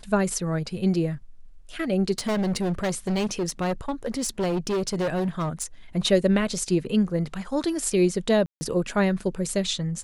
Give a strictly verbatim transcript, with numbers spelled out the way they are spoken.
viceroy to India. Canning, determined to impress the natives by a pomp and display dear to their own hearts and show the majesty of England by holding a series of durbans or triumphal processions,